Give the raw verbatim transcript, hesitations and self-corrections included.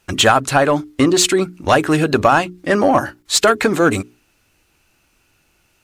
job title, industry, likelihood to buy, and more. Start converting